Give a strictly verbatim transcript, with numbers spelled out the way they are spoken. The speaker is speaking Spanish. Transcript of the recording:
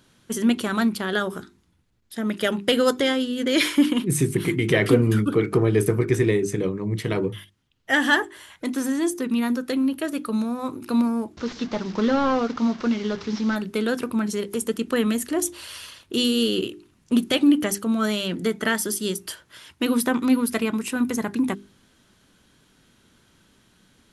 A veces me queda manchada la hoja. O sea, me queda un pegote ahí de, Sí, sí, que, que de queda con, pintura. con- como el este porque se le, se le da a uno mucho el agua. Ajá. Entonces estoy mirando técnicas de cómo, cómo pues quitar un color, cómo poner el otro encima del otro, cómo hacer este tipo de mezclas y, y técnicas como de, de trazos y esto. Me gusta, me gustaría mucho empezar a pintar.